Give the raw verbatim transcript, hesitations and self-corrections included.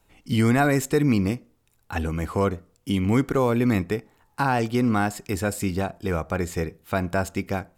Y una vez termine, a lo mejor y muy probablemente a alguien más esa silla le va a parecer fantástica